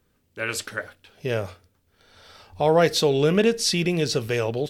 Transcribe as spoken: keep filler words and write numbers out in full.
That is correct. Yeah. All right, so limited seating is available.